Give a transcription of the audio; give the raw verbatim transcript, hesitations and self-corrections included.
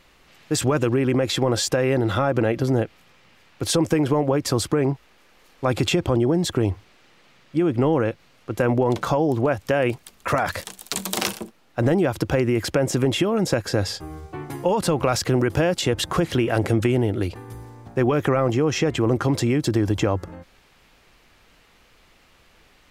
This weather really makes you want to stay in and hibernate, doesn't it? But some things won't wait till spring. Like a chip on your windscreen. You ignore it, but then one cold, wet day, crack. And then you have to pay the expensive insurance excess. Autoglass can repair chips quickly and conveniently. They work around your schedule and come to you to do the job.